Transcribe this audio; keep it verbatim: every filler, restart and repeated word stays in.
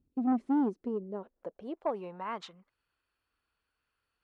even if these be not the people you imagine.